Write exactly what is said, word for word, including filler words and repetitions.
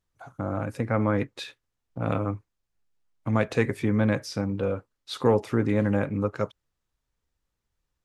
uh, I think I might uh, I might take a few minutes and uh, scroll through the internet and look up